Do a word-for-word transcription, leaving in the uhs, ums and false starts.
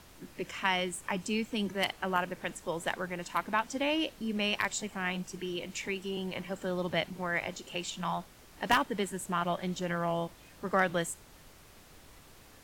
because I do think that a lot of the principles that we're going to talk about today, you may actually find to be intriguing and hopefully a little bit more educational about the business model in general, regardless